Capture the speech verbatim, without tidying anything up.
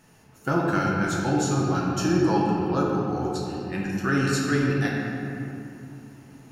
Falco has also won two Golden Globe Awards and three Screen Actors